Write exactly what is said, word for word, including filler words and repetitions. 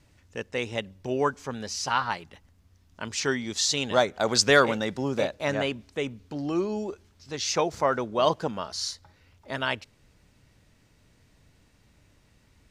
that they had bored from the side. I'm sure you've seen it. Right. I was there and, when they blew that. And yeah. they, they blew the shofar to welcome us. And I